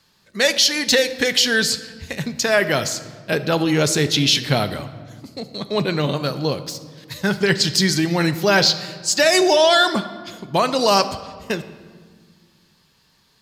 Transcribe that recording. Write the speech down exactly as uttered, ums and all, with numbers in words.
Make sure you take pictures and tag us at W S H E Chicago. I want to know how that looks. There's your Tuesday morning flash. Stay warm, bundle up,